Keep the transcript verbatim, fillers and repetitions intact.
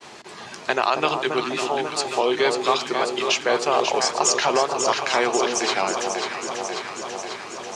Einer anderen Überlieferung zufolge brachte man ihn später aus Askalon nach Kairo in Sicherheit.